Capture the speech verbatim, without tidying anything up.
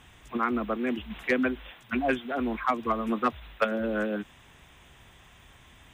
يكون عندنا برنامج متكامل من اجل انه نحافظ على نظافه